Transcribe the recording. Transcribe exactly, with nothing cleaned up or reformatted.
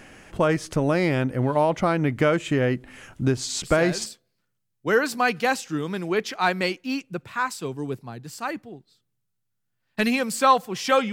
place to land, and we're all trying to negotiate this space. Says, where is my guest room in which I may eat the Passover with my disciples? And he himself will show you